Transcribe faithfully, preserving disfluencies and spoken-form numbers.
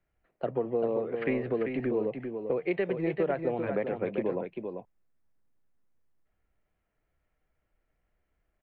তারপর ফ্রিজ বলো, টিভি বলো, তো এই টাইপের জিনিস তো রাখলে মনে হয় বেটার হয়, কি বলো?